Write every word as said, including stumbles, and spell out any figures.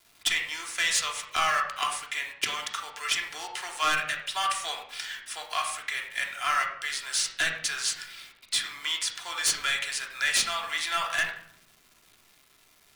The new phase of Arab-African joint cooperation will provide a platform for African and Arab business actors to meet policymakers at national, regional and